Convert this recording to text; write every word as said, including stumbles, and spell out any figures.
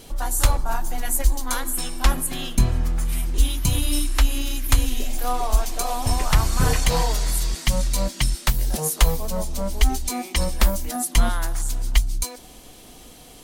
Sopa, penase kumansi, pansi, idi, idi, do, do, amados. De la sopa no comunique, gracias más.